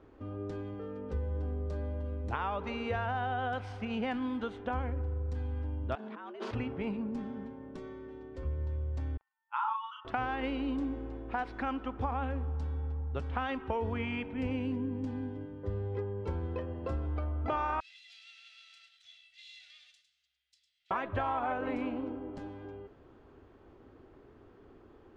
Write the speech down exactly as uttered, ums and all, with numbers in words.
Now the earth, the end is dark, the town is sleeping. Now the time has come to part, the time for weeping. My, my darling,